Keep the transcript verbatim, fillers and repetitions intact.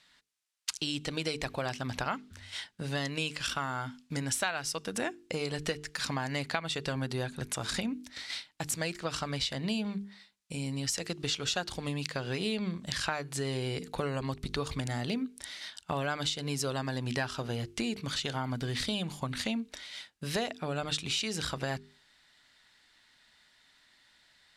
היא תמיד הייתה קולעת למטרה, ואני ככה מנסה לעשות את זה, לתת ככה מענה כמה שיותר מדויק לצרכים. עצמאית כבר חמש שנים, אני עוסקת בשלושה תחומים עיקריים, אחד זה כל עולמות פיתוח מנהלים, העולם השני זה עולם הלמידה החווייתית, מכשירה מדריכים, חונכים, והעולם השלישי זה חוויית